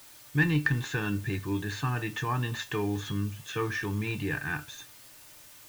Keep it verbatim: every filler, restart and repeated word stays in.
Many concerned people decided to uninstall some social media apps.